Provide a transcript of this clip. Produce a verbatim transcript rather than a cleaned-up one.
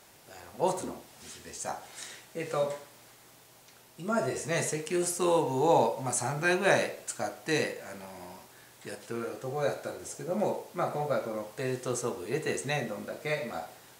オーツの水でした。えっと今までですね、石油ストーブを、まあ、さんだいぐらい使ってあのやっておるところだったんですけども、まあ、今回このペレットストーブを入れてですね、どんだけ、まあ、